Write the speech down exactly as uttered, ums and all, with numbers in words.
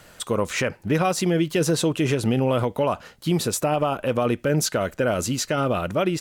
Skoro vše. Vyhlásíme vítěze soutěže z minulého kola. Tím se stává Eva Lipenská, která získává dva lístky